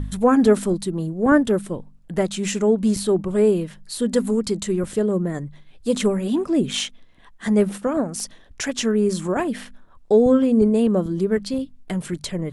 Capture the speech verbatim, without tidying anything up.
It's wonderful to me, wonderful, that you should all be so brave, so devoted to your fellow men, yet you're English. And in France, treachery is rife, all in the name of liberty and fraternity.